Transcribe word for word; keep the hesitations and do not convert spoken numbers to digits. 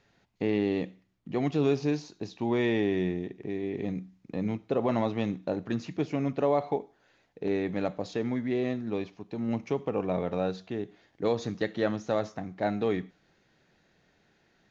Eh, yo muchas veces estuve eh, en, en un trabajo, bueno, más bien, al principio estuve en un trabajo, eh, me la pasé muy bien, lo disfruté mucho, pero la verdad es que luego sentía que ya me estaba estancando y